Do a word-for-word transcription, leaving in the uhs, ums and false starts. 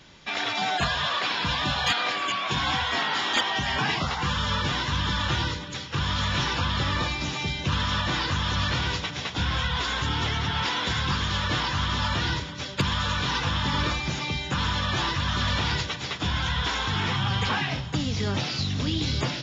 These are sweet.